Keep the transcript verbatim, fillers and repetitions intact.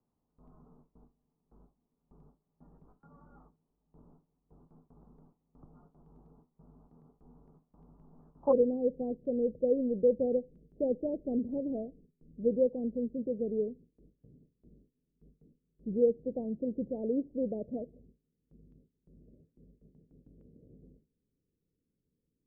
Corona effect समेत कई मुद्दों पर चर्चा संभव है वीडियो कॉन्फ्रेंसिंग के जरिए। जीएसटी काउंसिल की चालीसवीं बैठक